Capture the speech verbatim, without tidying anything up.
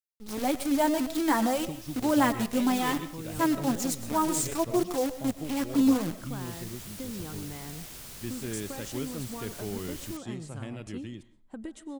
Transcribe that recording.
बुलाय थुजानो गिनानै गला बिगोमाया सानफ्रोमबो फुङाव सिखावफोरखौ होबथायाखैमोन। Hvis uh, Zach Wilson skal få succes, så handler det jo dels